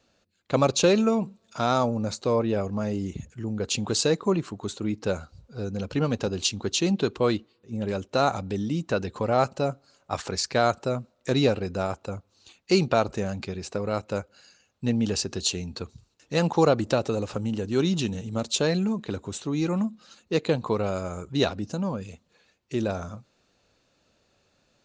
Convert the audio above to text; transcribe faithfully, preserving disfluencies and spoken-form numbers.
Camarcello ha una storia ormai lunga cinque secoli, fu costruita, ehm, nella prima metà del Cinquecento e poi in realtà abbellita, decorata, affrescata, riarredata e in parte anche restaurata nel millesettecento. È ancora abitata dalla famiglia di origine, i Marcello, che la costruirono e che ancora vi abitano e e la